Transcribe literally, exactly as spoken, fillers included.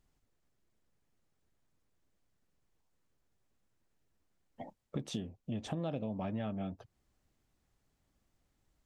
그치. 이 첫날에 너무 많이 하면